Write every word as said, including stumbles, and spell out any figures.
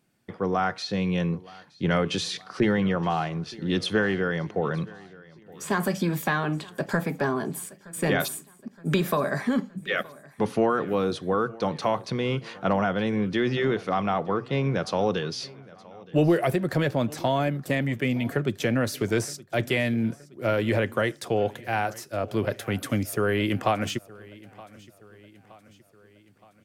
like relaxing and, you know, just clearing your mind. It's very, very important. Sounds like you've found the perfect balance since yes. before. Yeah. Before it was work, don't talk to me. I don't have anything to do with you. If I'm not working, that's all it is. Well, we're, I think we're coming up on time. Cam, you've been incredibly generous with us. Again, uh, you had a great talk at uh, Blue Hat twenty twenty-three in partnership